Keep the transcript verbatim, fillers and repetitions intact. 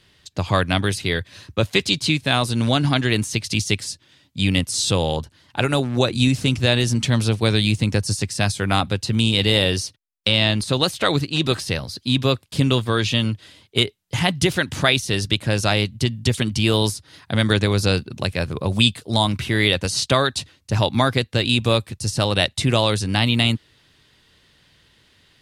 the hard numbers here, but fifty-two thousand one hundred sixty-six units sold. I don't know what you think that is in terms of whether you think that's a success or not, but to me it is. And so let's start with ebook sales. Ebook, Kindle version, it had different prices because I did different deals. I remember there was a like a, a week-long period at the start to help market the ebook to sell it at two dollars and ninety-nine cents.